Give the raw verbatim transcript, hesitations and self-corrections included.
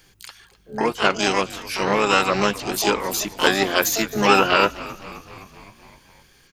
با تبلیغات شما را در زمانی که بسیار آسیب‌پذیر هستید مورد هدف